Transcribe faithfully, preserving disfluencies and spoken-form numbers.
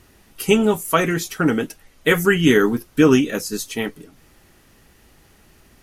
King of Fighters tournament every year with Billy as his champion.